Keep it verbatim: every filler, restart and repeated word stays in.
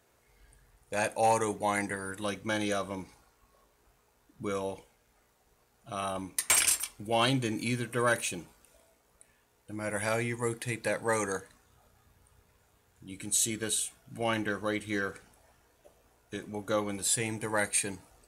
that auto winder, like many of them, will um, wind in either direction. No matter how you rotate that rotor, you can see this winder right here. It will go in the same direction